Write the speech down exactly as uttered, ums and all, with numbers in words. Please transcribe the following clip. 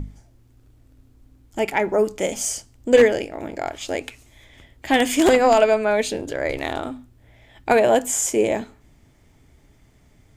Like, I wrote this. Literally, oh my gosh, like, kind of feeling a lot of emotions right now. Okay, let's see.